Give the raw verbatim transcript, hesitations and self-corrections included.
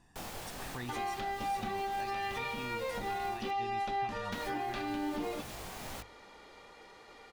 It's crazy stuff. So again, thank you to Mike Bibby for coming on the program.